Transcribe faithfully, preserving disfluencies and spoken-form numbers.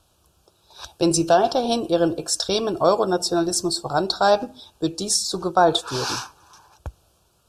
Wenn Sie weiterhin Ihren extremen Euronationalismus vorantreiben, wird dies zu Gewalt führen.